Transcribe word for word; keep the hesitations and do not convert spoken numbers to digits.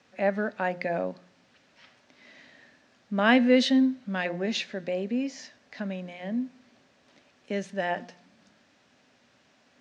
wherever I go. My vision, my wish for babies coming in is that